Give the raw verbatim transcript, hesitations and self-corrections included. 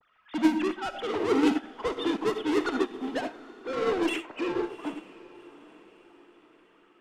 거칠 것을 예상했습니다.